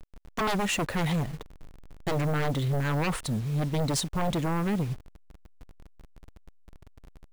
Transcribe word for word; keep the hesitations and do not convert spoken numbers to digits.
The mother shook her head, and reminded him how often he had been disappointed already.